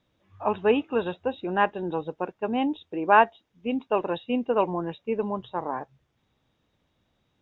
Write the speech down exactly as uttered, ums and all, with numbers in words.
Els vehicles estacionats en els aparcaments privats dins del recinte del monestir de Montserrat.